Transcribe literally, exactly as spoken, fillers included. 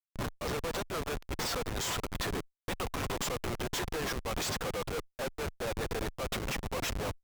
Azerbaycan devlet İktisadi Enstitüsü bitiri bin dokuz yüz doksan dördüncü yılda jurnalistikadan əlbəttə ədəbiyyat tarixi kimi başlayan